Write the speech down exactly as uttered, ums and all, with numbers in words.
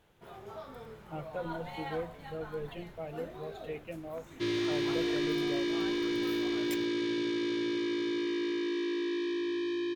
After much debate, the Virgin pilot was taken off of the trading block.